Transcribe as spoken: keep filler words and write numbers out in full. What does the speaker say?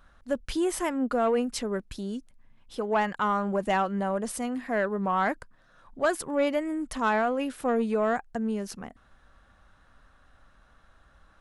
The piece I'm going to repeat," he went on without noticing her remark, "was written entirely for your amusement."